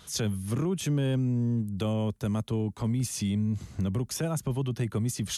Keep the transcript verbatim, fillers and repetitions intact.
Wróćmy do tematu komisji. No, Bruksela z powodu tej komisji